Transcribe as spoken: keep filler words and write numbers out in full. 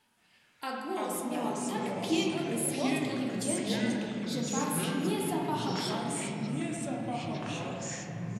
A głos miała tak piękny, słodki i wdzięczny, że pas nie zawahał się.